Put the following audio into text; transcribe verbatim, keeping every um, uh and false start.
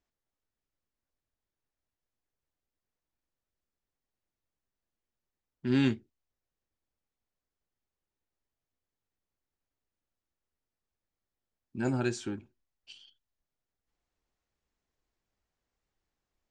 امم. يا نهار اسود.